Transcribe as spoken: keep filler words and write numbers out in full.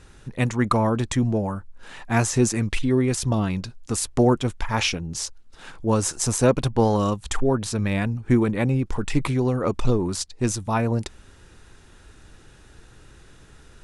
and regard to more, as his imperious mind, the sport of passions, was susceptible of towards a man who in any particular opposed his violent